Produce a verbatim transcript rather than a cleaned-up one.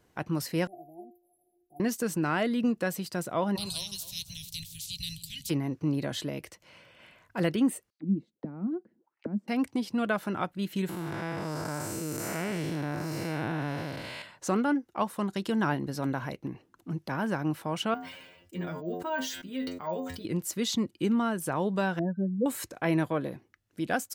Atmosphäre erwähnt, dann ist es naheliegend, dass sich das auch in den Jahreszeiten auf den verschiedenen Kontinenten niederschlägt. Allerdings, wie stark, das hängt nicht nur davon ab, wie viel, sondern auch von regionalen Besonderheiten. Und da sagen Forscher, in Europa spielt auch die inzwischen immer sauberere Luft eine Rolle. Wie das